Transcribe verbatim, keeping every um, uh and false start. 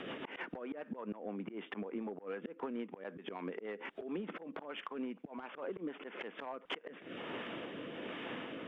باید با ناامیدی اجتماعی مبارزه کنید، باید به جامعه امید پمپاژ کنید با مسائلی مثل فساد که